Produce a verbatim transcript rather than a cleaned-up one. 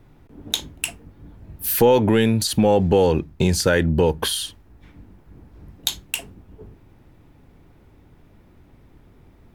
Four green small ball inside box.